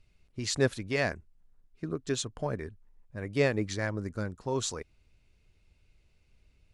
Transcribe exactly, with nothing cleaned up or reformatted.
He sniffed again. He looked disappointed and again examined the gun closely.